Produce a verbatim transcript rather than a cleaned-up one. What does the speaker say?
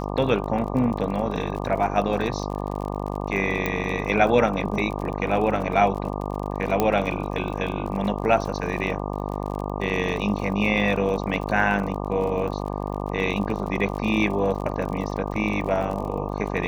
todo el conjunto, ¿no?, de, de trabajadores que elaboran el vehículo, que elaboran el auto, que elaboran el, el, el monoplaza, se diría. Eh, ingenieros, mecánicos, eh, incluso directivos, parte administrativa o jefe de